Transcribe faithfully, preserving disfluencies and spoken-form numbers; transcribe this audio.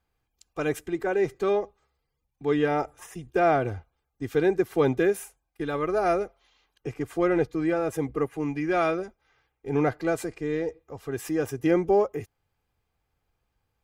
Para explicar esto voy a citar diferentes fuentes que la verdad es que fueron estudiadas en profundidad en unas clases que ofrecí hace tiempo.